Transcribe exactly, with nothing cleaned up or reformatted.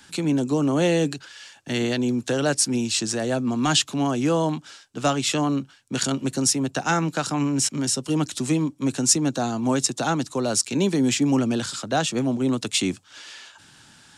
כמנהגו נוהג, אני מתאר לעצמי שזה היה ממש כמו היום, דבר ראשון, מכנסים את העם, ככה מספרים הכתובים, מכנסים את מועצת העם, את כל הזקנים, והם יושבים מול המלך החדש, והם אומרים לו, תקשיב,